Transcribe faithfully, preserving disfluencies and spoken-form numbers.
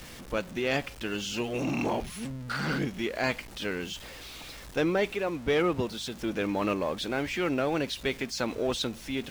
But the actors, oh my god, the actors. They make it unbearable to sit through their monologues, and I'm sure no one expected some awesome theatre